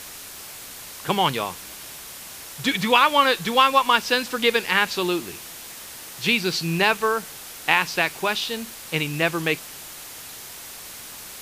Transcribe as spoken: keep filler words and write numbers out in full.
Come on, y'all. Do, do I want to, do I want my sins forgiven? Absolutely. Jesus never asked that question, and he never makes